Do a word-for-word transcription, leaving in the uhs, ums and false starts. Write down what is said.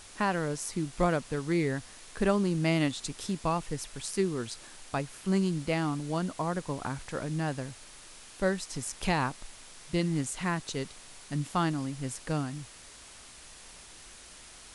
Hatteras, who brought up the rear, could only manage to keep off his pursuers by flinging down one article after another, first his cap, then his hatchet, and finally his gun.